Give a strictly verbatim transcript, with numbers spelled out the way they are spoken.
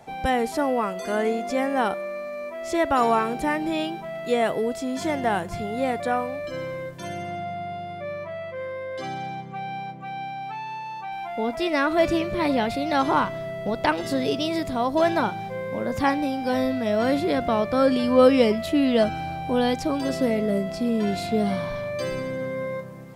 被送往隔离间了。蟹堡王餐厅也无期限的停业中。我竟然会听派小星的话，我当时一定是头昏了。我的餐厅跟美味蟹堡都离我远去了，我来冲个水冷静一下。